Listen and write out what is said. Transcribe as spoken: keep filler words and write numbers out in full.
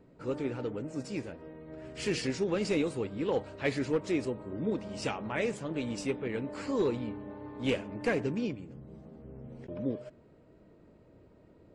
可对它的文字记载呢？是史书文献有所遗漏，还是说这座古墓底下埋藏着一些被人刻意掩盖的秘密呢？古墓